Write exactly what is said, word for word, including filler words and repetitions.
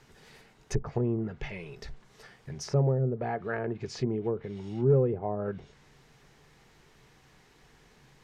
to clean the paint. And somewhere in the background, you can see me working really hard